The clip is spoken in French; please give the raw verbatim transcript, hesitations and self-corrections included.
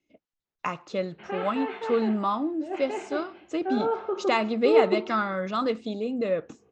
à quel point tout le monde fait ça. Tu sais, puis j'étais arrivée avec un genre de feeling de